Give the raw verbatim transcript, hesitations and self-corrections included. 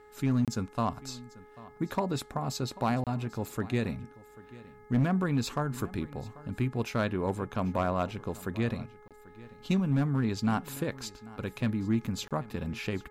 feelings, and thoughts. We call this process biological forgetting. Remembering is hard for people, and people try to overcome biological forgetting. Human memory is not fixed, but it can be reconstructed and shaped